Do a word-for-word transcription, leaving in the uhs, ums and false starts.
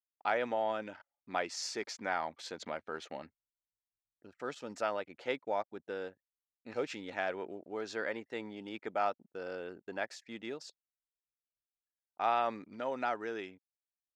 I am on my sixth now since my first one. The first one sounded like a cakewalk with the coaching you had. Was there anything unique about the the next few deals? Um, no, not really.